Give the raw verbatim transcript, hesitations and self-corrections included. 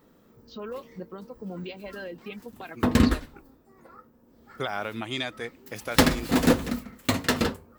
solo de pronto como un viajero del tiempo para conocerlo. Claro, imagínate estar sin internet.